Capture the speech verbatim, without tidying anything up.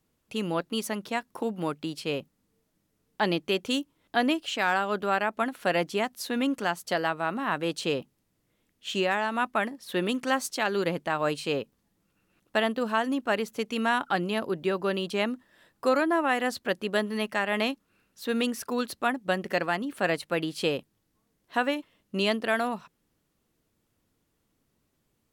થી મોતની સંખ્યા ખૂબ મોટી છે અને તેથી અનેક શાળાઓ દ્વારા પણ ફરજિયાત સ્વિમિંગ ક્લાસ ચલાવવામાં આવે છે. શિયાળામાં પણ સ્વિમિંગ ક્લાસ ચાલુ રહેતા હોય છે. પરંતુ હાલની પરિસ્થિતિમાં અન્ય ઉદ્યોગોની જેમ કોરોના વાયરસ પ્રતિબંધને કારણે સ્વિમિંગ સ્કૂલ્સ પણ બંધ કરવાની ફરજ પડી છે. હવે નિયંત્રણો